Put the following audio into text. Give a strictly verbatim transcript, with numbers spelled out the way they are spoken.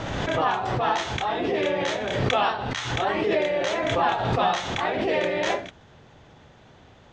Clap, clap, I'm here. Clap, I'm here. Clap, clap, I'm here.